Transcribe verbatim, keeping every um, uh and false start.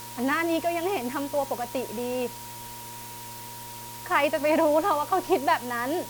หน้านี้ก็ยังเห็นทำตัวปกติดีใครจะไปรู้เราว่าเขาคิดแบบนั้น